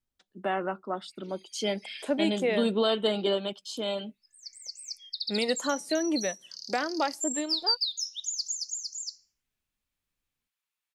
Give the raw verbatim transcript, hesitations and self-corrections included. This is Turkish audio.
berraklaştırmak için, Tabii yani ki. duyguları dengelemek için. Meditasyon gibi. Ben başladığımda